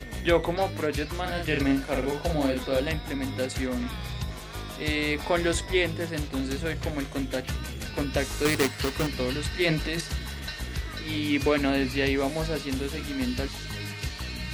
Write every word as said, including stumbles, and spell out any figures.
Yo como Project Manager me encargo como de toda la implementación eh, con los clientes, entonces soy como el contacto, contacto directo con todos los clientes y bueno, desde ahí vamos haciendo seguimiento al